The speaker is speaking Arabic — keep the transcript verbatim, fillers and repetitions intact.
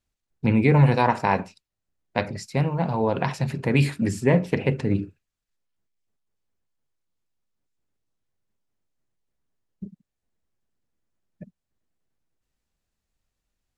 من غيره مش هتعرف تعدي. فكريستيانو لا، هو الأحسن في التاريخ بالذات في الحتة دي.